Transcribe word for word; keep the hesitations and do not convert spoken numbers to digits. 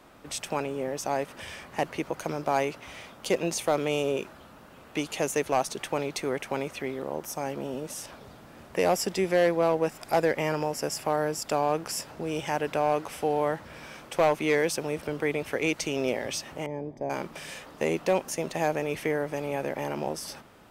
twenty years. I've had people come and buy kittens from me because they've lost a twenty-two or twenty-three year old Siamese. They also do very well with other animals as far as dogs. We had a dog for twelve years and we've been breeding for eighteen years, and um, they don't seem to have any fear of any other animals.